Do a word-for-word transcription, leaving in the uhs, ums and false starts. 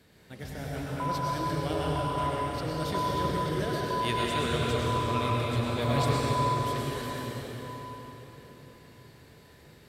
Aquesta temporada esperem trobar la salutació que jo recolles. I doncs ho veurem això.